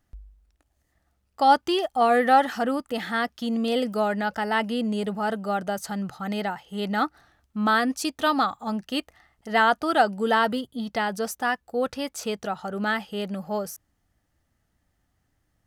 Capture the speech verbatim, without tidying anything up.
कति अर्डरहरू त्यहाँ किनमेल गर्नाका लागि निर्भर गर्दछन् भनेर हेर्न मानचित्रमा अङ्कित रातो र गुलाबी इँटा जस्ता कोठे क्षेत्रहरूमा हेर्नुहोस्।